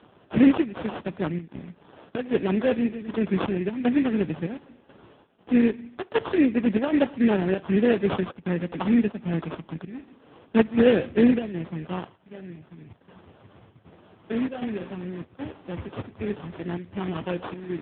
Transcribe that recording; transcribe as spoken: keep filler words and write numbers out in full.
그런 식이 있을 수밖에 없는데. 남자분들이 좀 계시는데 한번 생각을 해보세요. 그 똑같은 일들이 누가 한 것뿐만 아니라 반대에 대해서 봐야 되고 있는 데서 봐야 되겠거든요. 여기에 의무자는 여성과 불안한 여성이 있어요. 의무자는 여성은 여기 특별히 남편, 아버지,